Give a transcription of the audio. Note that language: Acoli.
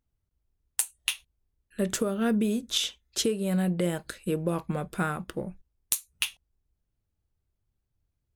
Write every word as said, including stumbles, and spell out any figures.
Lacwak abic ci gin adek i bok ma papo.